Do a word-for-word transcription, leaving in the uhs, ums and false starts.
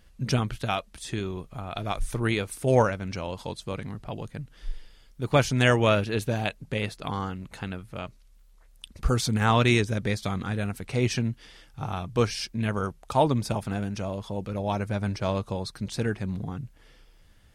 jumped up to uh, about three of four evangelicals voting Republican. The question there was, is that based on kind of uh, personality? Is that based on identification? Uh, Bush never called himself an evangelical, but a lot of evangelicals considered him one.